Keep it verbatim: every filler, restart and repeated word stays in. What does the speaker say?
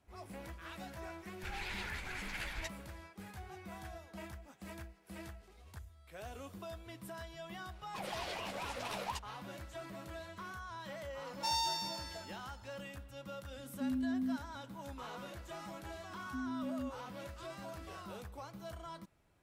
ከሩቅ በሚታየው ያባቴ አበጀኩር አዬ ያገሬን ጥበብ ሰንደቃቁም አበጀኩር አዎ እንኳን ጠራ